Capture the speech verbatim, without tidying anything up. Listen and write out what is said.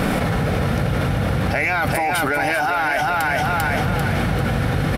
Hang on, folks, we're going to hit high. high, high.